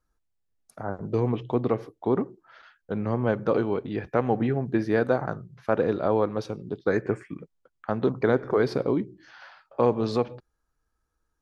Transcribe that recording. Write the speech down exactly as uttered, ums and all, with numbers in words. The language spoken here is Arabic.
عندهم القدرة في الكورة إن هم يبدأوا يهتموا بيهم بزيادة عن الفرق الأول. مثلا بتلاقي طفل عنده إمكانيات كويسة قوي. اه بالظبط.